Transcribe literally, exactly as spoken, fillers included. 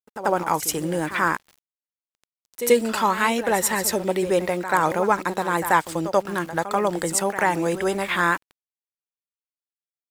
ตะวันออกเฉียงเหนือค่ะจึงขอให้ประชาชนบริเวณดังกล่าวระวังอันตรายจากฝนตกหนักและก็ลมกันโชกแรงไว้ด้วยนะคะ